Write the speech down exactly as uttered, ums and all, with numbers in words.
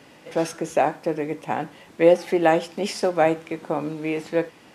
etwas gesagt oder getan, wäre es vielleicht nicht so weit gekommen, wie es wirklich